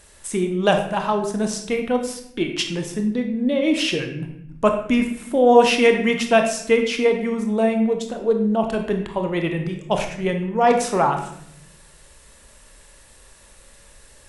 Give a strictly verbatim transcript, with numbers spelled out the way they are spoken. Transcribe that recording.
Scene left the house in a state of speechless indignation. But before she had reached that state, she had used language that would not have been tolerated in the Austrian Reichsrat.